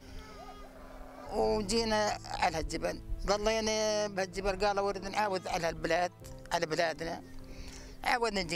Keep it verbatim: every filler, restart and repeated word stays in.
وجينا على هالجبل، ضلينا بهالجبل، قالوا ورد نعاود على البلاد، على بلادنا، عاودنا